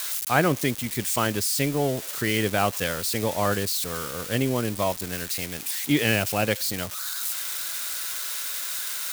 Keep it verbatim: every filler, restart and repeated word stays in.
I don't think you could find a single creative out there, a single artist or, or anyone involved in entertainment and athletics, you know,